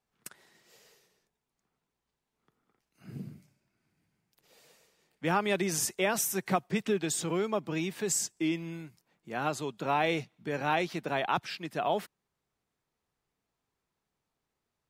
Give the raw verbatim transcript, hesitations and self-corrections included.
Wir haben ja dieses erste Kapitel des Römerbriefes in ja, so drei Bereiche, drei Abschnitte auf.